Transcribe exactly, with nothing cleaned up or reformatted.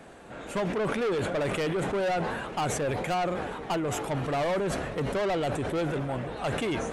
son proclives para que ellos puedan acercar a los compradores en todas las latitudes del mundo. Aquí